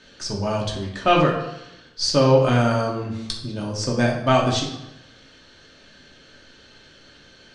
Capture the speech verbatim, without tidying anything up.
takes a while to recover. So, um, you know, so that bout that she